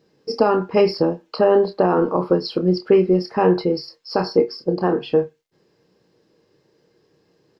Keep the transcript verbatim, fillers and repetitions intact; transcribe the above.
Tristan Pacer turned down offers from his previous counties, Sussex and Hampshire.